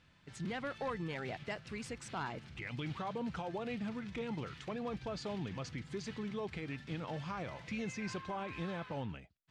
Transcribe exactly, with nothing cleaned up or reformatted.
It's never ordinary at Bet three sixty-five. Gambling problem? Call one eight hundred gambler. twenty-one plus only. Must be physically located in Ohio. T N C Supply in-app only.